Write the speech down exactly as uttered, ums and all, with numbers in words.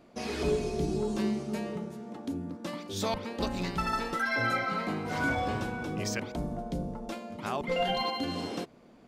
So looking at. He said, "How?"